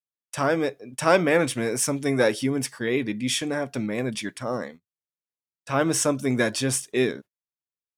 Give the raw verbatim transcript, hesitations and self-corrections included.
Time time management is something that humans created. You shouldn't have to manage your time. Time is something that just is.